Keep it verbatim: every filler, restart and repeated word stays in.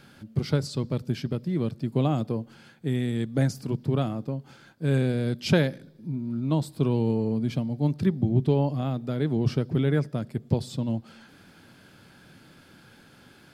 Un processo partecipativo, articolato e ben strutturato, eh, c'è il nostro, diciamo, contributo a dare voce a quelle realtà che possono